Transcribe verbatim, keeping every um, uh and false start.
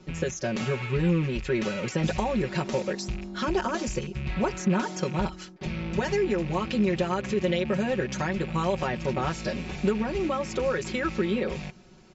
system, your roomy three rows, and all your cup holders. Honda Odyssey, what's not to love? Whether you're walking your dog through the neighborhood or trying to qualify for Boston, the Running Well store is here for you.